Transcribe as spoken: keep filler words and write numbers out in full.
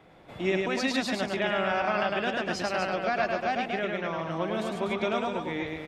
Y después ellos se nos tiraron a agarrar la pelota, empezaron a tocar, a tocar y creo que no, nos volvimos un poquito locos porque